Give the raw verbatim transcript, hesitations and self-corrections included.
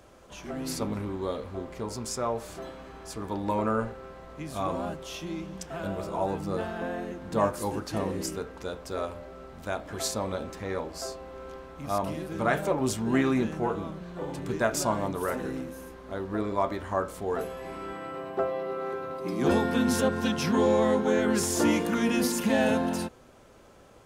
Someone who uh, who kills himself, sort of a loner, um, and with all of the dark overtones that that uh, that persona entails. Um, but I felt it was really important to put that song on the record. I really lobbied hard for it. He opens up the drawer where a secret is kept.